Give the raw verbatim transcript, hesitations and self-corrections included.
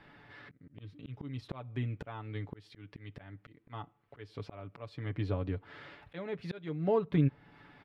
in cui mi sto addentrando in questi ultimi tempi, ma questo sarà il prossimo episodio. È un episodio molto interessante